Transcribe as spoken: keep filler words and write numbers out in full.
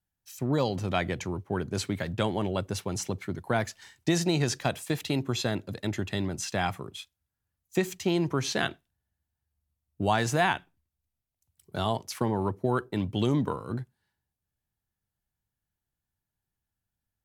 thrilled that I get to report it this week. I don't want to let this one slip through the cracks. Disney has cut fifteen percent of entertainment staffers. fifteen percent. Why is that? Well, it's from a report in Bloomberg.